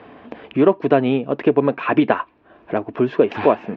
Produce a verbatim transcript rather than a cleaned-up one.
유럽 구단이 어떻게 보면 갑이다 라고 볼 수가 있을 것 같습니다.